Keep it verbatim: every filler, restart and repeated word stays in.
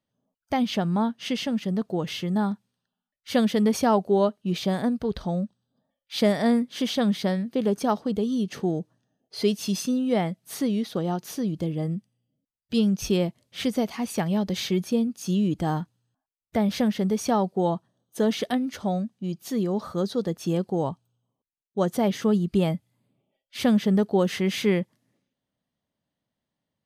但什么是圣神的果实呢？圣神的效果与神恩不同，神恩是圣神为了教会的益处，随其心愿赐予所要赐予的人，并且是在他想要的时间给予的。但圣神的效果则是恩宠与自由合作的结果。我再说一遍，圣神的果实是